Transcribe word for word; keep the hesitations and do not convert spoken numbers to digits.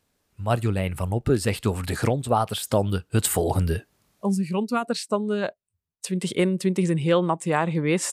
Marjolein van Oppe zegt over de grondwaterstanden het volgende. Onze grondwaterstanden twintig eenentwintig is een heel nat jaar geweest.